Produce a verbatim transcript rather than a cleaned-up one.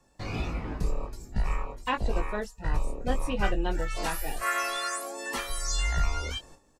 After the first pass, let's see how the numbers stack up.